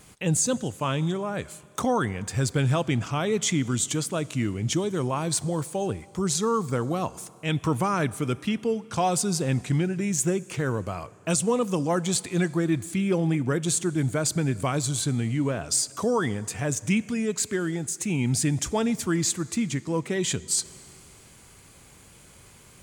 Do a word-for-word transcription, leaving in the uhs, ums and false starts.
and simplifying your life. Corient has been helping high achievers just like you enjoy their lives more fully, preserve their wealth, and provide for the people, causes, and communities they care about. As one of the largest integrated fee-only registered investment advisors in the U S, Corient has deeply experienced teams in twenty-three strategic locations.